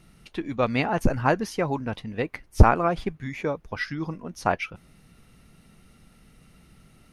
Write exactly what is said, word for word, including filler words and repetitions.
Über mehr als ein halbes Jahrhundert hinweg zahlreiche Bücher, Broschüren und Zeitschriften.